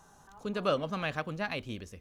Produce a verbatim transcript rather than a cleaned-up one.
คุณจะเบิกงบทำไมครับคุณจ้างไอทีไปสิ